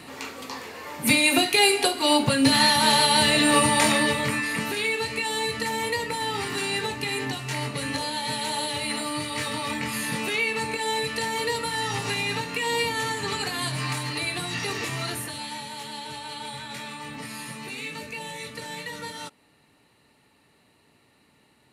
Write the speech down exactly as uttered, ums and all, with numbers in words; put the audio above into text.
Viva quem tocou o pandeiro, viva quem tem na mão, viva quem tocou o pandeiro, viva quem tem na mão, viva quem há de lograr o mundo e não teu coração, viva quem tem na mão.